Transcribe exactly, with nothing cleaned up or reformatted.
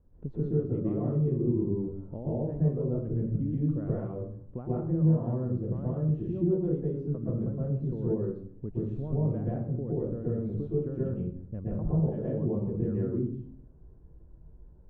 Certainly, the army of Ubu, all tangled up in a confused crowd, flapping their arms and trying to shield their faces from the clanking swords, which swung back and forth during the swift journey and pummeled everyone within their reach.